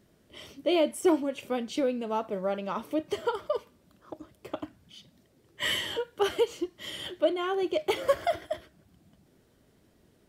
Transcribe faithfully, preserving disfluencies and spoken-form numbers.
They had so much fun chewing them up and running off with them. Oh my gosh. But, but now they get...